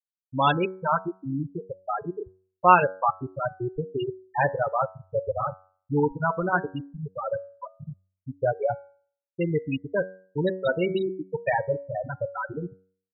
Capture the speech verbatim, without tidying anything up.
मानेक शॉ की उन्नीस सौ सत्तालीस भारत पाकिस्तान युद्ध से हैदराबाद के दौरान योजना बनाने की मुबारक किया गया ते नतीजतन उन्हें कदे भी एक पैदल फैलना बता